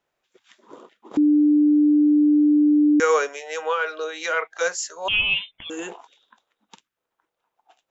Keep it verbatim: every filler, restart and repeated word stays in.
Сделай минимальную яркость.